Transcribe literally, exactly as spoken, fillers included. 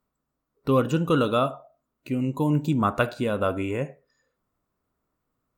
तो अर्जुन को लगा कि उनको उनकी माता की याद आ गई है